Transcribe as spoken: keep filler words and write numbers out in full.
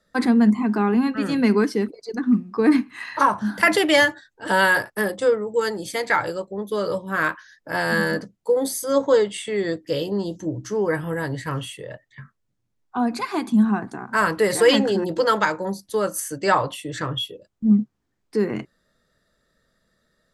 成本太高了，因为毕竟嗯。美国学费真的很贵。哦，他这边呃呃，就是如果你先找一个工作的话，呃，嗯，公司会去给你补助，然后让你上学。哦，这还挺好的，啊，对，所以你这还可以。你不能把工作辞掉去上学。嗯，对。